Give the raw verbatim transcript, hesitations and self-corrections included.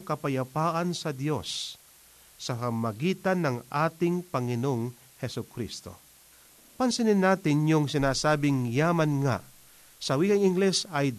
kapayapaan sa Diyos sa pamamagitan ng ating Panginoong Hesukristo. Pansinin natin yung sinasabing yaman nga. Sa wikang Ingles ay